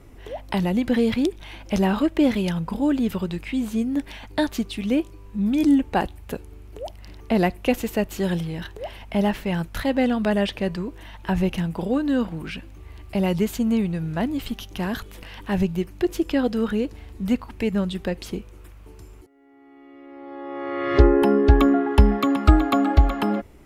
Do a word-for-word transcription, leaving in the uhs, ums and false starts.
À la librairie, elle a repéré un gros livre de cuisine intitulé « Mille pâtes ». Elle a cassé sa tirelire. Elle a fait un très bel emballage cadeau avec un gros nœud rouge. Elle a dessiné une magnifique carte avec des petits cœurs dorés découpés dans du papier.